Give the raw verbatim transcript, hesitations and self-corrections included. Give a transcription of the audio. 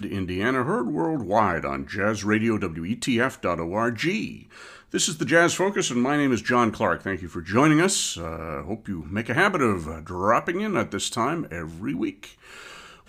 Indiana, heard worldwide on Jazz Radio W E T F dot org. This is the Jazz Focus, and my name is John Clark. Thank you for joining us. I uh, hope you make a habit of uh, dropping in at this time every week.